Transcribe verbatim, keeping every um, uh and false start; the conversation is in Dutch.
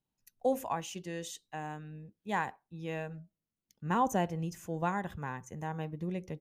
Of als je dus um, ja, je maaltijden niet volwaardig maakt. En daarmee bedoel ik dat